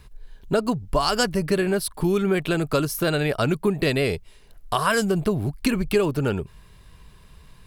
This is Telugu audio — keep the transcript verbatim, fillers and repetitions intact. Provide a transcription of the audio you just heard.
నాకు బాగా దగ్గరైన స్కూల్మేట్లను కలుస్తానని అనుకుంటేనే ఆనందంతో ఉక్కిరిబిక్కిరి అవుతున్నాను.